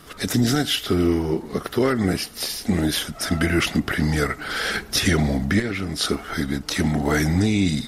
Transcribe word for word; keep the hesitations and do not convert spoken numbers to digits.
Это не значит, что актуальность, ну, если ты берешь, например, тему беженцев или тему войны,